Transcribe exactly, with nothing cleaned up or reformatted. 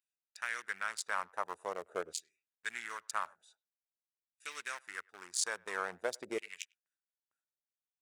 Tioga knifes down cover photo courtesy. The New York Times. Philadelphia police said they are investigating a